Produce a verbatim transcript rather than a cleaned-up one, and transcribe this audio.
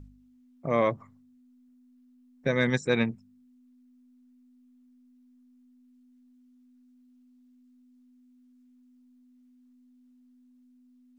اه تمام، اسأل انت.